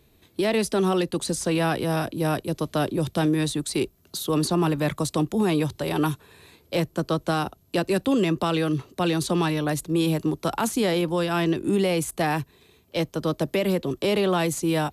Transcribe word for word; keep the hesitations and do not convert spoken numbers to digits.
Järjestön hallituksessa ja, ja, ja, ja tota, johtaa myös yksi Suomen somaliverkoston puheenjohtajana, että tota, ja, ja tunnen paljon, paljon somalialaiset miehet, mutta asia ei voi aina yleistää, että tota, perheet on erilaisia